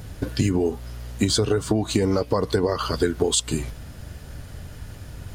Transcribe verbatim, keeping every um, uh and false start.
activo y se refugia en la parte baja del bosque.